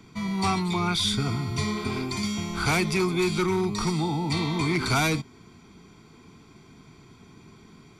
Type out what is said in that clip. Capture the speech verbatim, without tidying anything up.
Мамаша, ходил ведь друг мой, ходил.